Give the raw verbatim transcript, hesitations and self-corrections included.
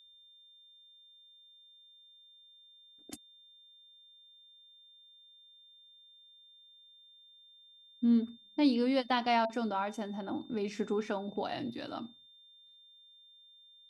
嗯，那一个月大概要挣多少钱才能维持住生活呀？你觉得？